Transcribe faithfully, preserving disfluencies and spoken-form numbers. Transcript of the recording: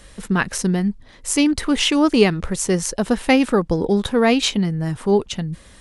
of Maximin seemed to assure the empresses of a favourable alteration in their fortune.